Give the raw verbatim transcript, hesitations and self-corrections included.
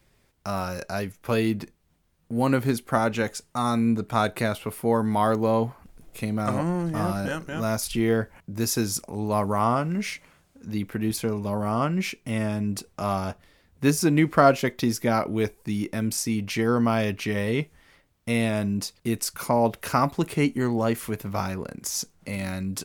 Uh, I've played one of his projects on the podcast before. Marlowe came out oh, yeah, uh, yeah, yeah. last year. This is L'Orange, the producer L'Orange, and uh, this is a new project he's got with the M C Jeremiah J, and it's called Complicate Your Life with Violence. And